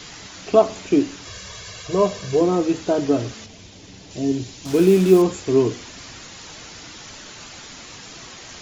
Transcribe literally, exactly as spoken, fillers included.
Clark Street, North Buona Vista Drive, and Belilios Road.